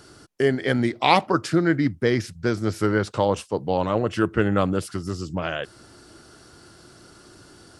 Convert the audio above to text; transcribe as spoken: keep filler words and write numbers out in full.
in, in the opportunity-based business that is college football, and I want your opinion on this because this is my idea.